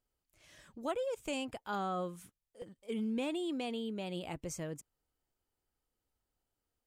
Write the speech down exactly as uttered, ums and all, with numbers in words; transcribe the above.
What do you think of in many, many, many episodes?